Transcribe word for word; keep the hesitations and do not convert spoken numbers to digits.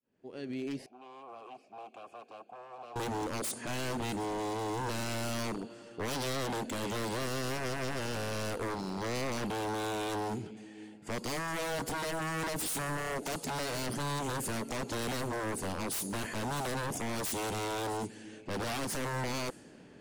بإثمي وإثمك فتكون من أصحاب النار وذلك جزاء الظالمين. فطوعت له نفسه قتل أخيه فقتله فأصبح من الخاسرين. فبعث الله